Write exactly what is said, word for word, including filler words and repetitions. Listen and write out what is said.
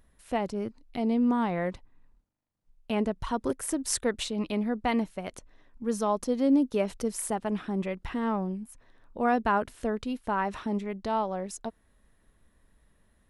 feted, and admired, and a public subscription in her benefit resulted in a gift of seven hundred pounds, or about thirty-five hundred dollars.